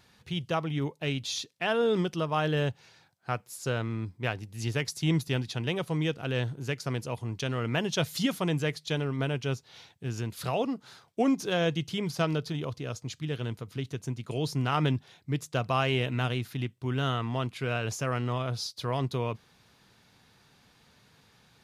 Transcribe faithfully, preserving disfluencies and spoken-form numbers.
P W H L. Mittlerweile hat ähm, ja, die, die sechs Teams, die haben sich schon länger formiert. Alle sechs haben jetzt auch einen General Manager. Vier von den sechs General Managers äh, sind Frauen. Und äh, die Teams haben natürlich auch die ersten Spielerinnen verpflichtet. Sind die großen Namen mit dabei. Marie-Philippe Poulin, Montreal, Sarah North, Toronto.